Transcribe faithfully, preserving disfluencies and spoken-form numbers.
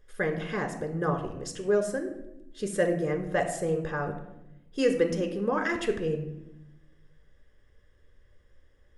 "Friend has been naughty, Mister Wilson," she said again with that same pout. "He has been taking more atropine."